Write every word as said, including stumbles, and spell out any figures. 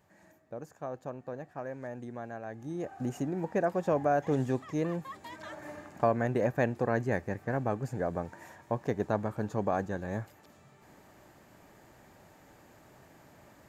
Terus kalau contohnya kalian main di mana lagi, di sini mungkin aku coba tunjukin kalau main di adventure aja, kira-kira bagus nggak bang? Oke, kita bahkan coba aja lah ya.